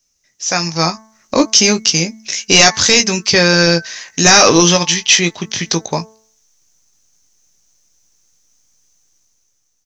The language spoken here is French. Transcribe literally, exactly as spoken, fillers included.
Ça me va. Ok, ok. Et après, donc euh, là, aujourd'hui, tu écoutes plutôt quoi?